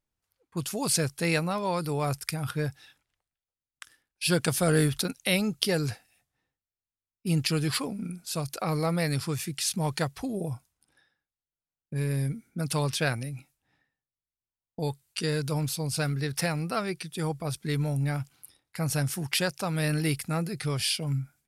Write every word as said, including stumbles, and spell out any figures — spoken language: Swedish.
på två sätt. Det ena var då att kanske försöka föra ut en enkel introduktion så att alla människor fick smaka på eh, mental träning. Och eh, de som sen blev tända, vilket jag hoppas blir många, kan sen fortsätta med en liknande kurs som